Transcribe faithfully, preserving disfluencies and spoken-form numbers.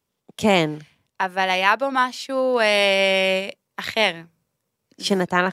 כן. אבל היה בו משהו אה, אחר. שנתן לך